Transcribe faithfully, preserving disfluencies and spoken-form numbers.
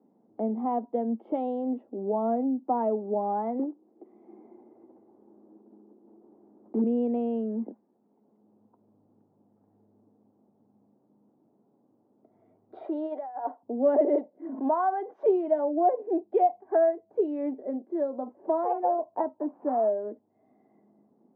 and have them change one by one, meaning Cheetah wouldn't, Mama Cheetah wouldn't get her tears until the final episode.